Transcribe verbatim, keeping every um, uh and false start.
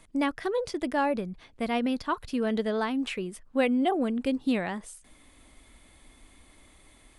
Now come into the garden, that I may talk to you under the lime trees, where no one can hear us."